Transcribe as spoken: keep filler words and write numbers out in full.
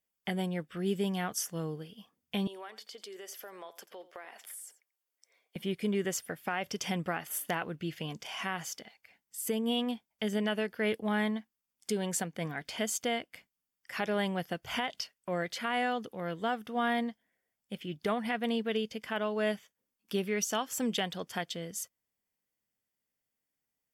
and then you're breathing out slowly. And you want to do this for multiple breaths. If you can do this for five to ten breaths, that would be fantastic. Singing is another great one. Doing something artistic. Cuddling with a pet or a child or a loved one. If you don't have anybody to cuddle with, give yourself some gentle touches.